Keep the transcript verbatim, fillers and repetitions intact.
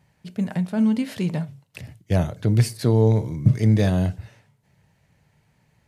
Ich bin einfach nur die Frieda. Ja, du bist so in der